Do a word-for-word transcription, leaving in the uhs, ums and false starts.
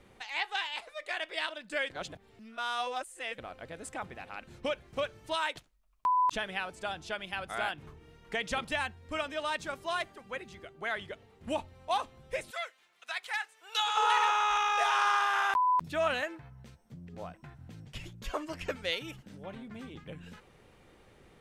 Ever, ever gonna be able to do? Gosh, no. Moa said. Come on. Okay, this can't be that hard. Hood, hood, fly. Show me how it's done. Show me how it's All done. Right. Okay, jump down. Put on the elytra. Fly. Where did you go? Where are you going? Whoa! Oh, he's through. That counts. No! no! Jordan. What? Come look at me. What do you mean?